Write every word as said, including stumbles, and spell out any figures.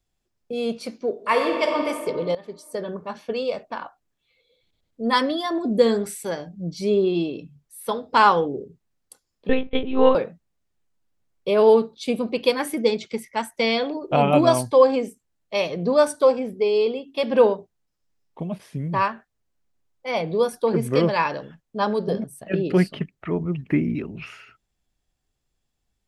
E, tipo, aí o que aconteceu? Ele era feito de cerâmica fria e tal. Na minha mudança de São Paulo para o interior, eu tive um pequeno acidente com esse castelo e Ah, duas não. torres, é, duas torres dele quebrou, Como assim? tá? É, duas torres Quebrou? quebraram na Como mudança, assim a torre isso. quebrou, meu Deus?